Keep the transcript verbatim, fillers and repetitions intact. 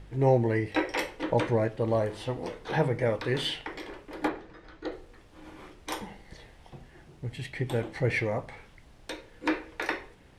normally operate the lathe. So we'll have a go at this. We'll just keep that pressure up.